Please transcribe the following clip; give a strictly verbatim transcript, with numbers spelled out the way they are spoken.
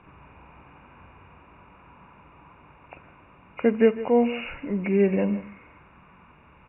Кобяков, Гелен.